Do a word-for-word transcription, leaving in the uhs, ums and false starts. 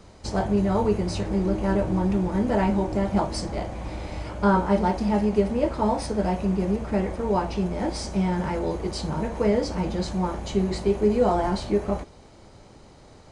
Let me know. We can certainly look at it one-to-one, but I hope that helps a bit. Um, I'd like to have you give me a call so that I can give you credit for watching this, and I will. It's not a quiz. I just want to speak with you. I'll ask you a couple